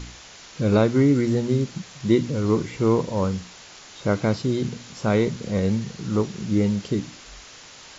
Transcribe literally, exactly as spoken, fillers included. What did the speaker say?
The library recently did a roadshow on Sarkasi Said and Look Yan Kit.